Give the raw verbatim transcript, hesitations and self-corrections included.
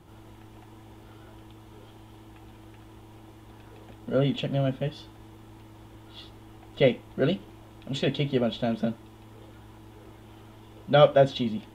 Really? You check me on my face? Okay, really? I'm just gonna kick you a bunch of times then. Nope, that's cheesy.